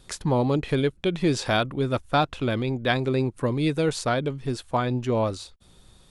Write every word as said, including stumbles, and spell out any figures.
Next moment he lifted his head with a fat lemming dangling from either side of his fine jaws.